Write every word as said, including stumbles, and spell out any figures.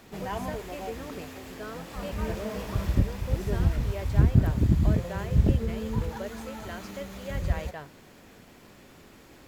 उत्सव के दिनों में गांव के घरों में आंगनों को साफ किया जाएगा और गाय के नए गोबर से प्लास्टर किया जाएगा।